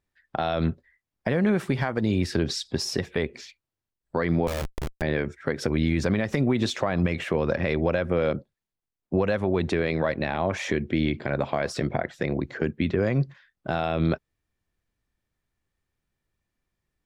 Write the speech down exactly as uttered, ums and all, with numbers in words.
Um, I don't know if we have any sort of specific framework kind of tricks that we use. I mean, I think we just try and make sure that, hey, whatever whatever we're doing right now should be kind of the highest impact thing we could be doing. Um,